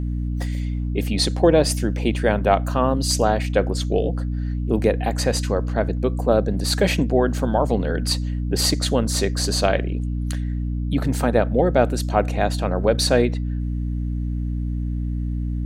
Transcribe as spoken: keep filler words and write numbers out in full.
If you support us through patreon.com slash Douglas Wolk, you'll get access to our private book club and discussion board for Marvel nerds, the six one six Society. You can find out more about this podcast on our website,